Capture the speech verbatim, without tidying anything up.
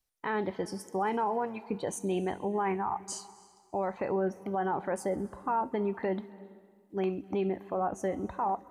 And if this was the line art one, you could just name it line art. Or if it was the line art for a certain part, then you could name, name it for that certain part.